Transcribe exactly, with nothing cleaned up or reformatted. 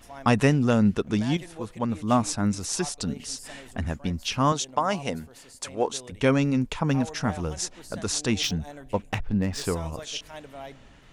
I then learned that the youth was one of Larsan's assistants and had been charged by him to watch the going and coming of travellers at the station of Epinay-sur-Orge.